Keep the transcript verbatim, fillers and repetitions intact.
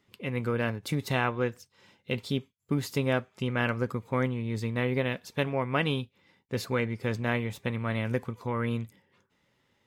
and then go down to two tablets and keep boosting up the amount of liquid chlorine you're using. Now you're going to spend more money this way because now you're spending money on liquid chlorine